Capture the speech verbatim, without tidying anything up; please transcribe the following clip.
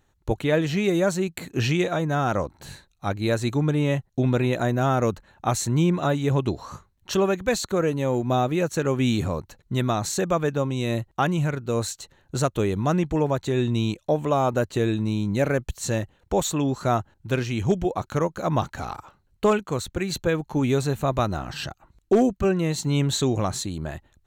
Pokiaľ žije jazyk, žije aj národ. Ak jazyk umrie, umrie aj národ a s ním aj jeho duch. Človek bez koreňov má viacero výhod. Nemá sebavedomie ani hrdosť, za to je manipulovateľný, ovládateľný, nerepce, poslúcha, drží hubu a krok a maká. Toľko z príspevku Jozefa Banáša. Úplne s ním súhlasíme.